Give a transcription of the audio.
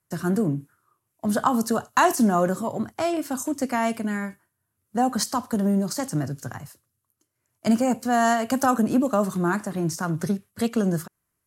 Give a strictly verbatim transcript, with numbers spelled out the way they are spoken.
te gaan doen. Om ze af en toe uit te nodigen om even goed te kijken naar welke stap kunnen we nu nog zetten met het bedrijf. En ik heb, uh, ik heb daar ook een e-book over gemaakt. Daarin staan drie prikkelende vragen.